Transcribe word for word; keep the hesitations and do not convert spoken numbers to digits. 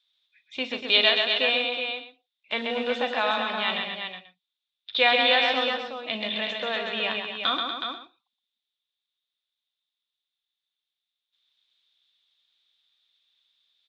Si supieras que el mundo se acaba mañana, ¿qué harías hoy en el resto del día? ¿Ah?